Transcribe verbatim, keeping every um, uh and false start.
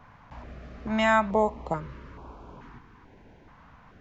mia bocca